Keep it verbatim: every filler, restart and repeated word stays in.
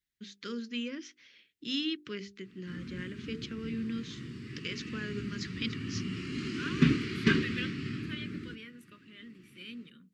dos días y pues de la, ya a la fecha voy unos tres cuadros más o menos. Ah, pero no sabía que podías escoger el diseño.